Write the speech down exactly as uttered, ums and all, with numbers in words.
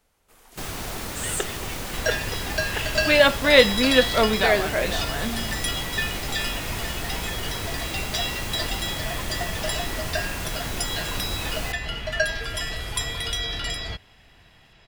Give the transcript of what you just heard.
Wait, a fridge. We need a. Oh, we got There's one. a fridge.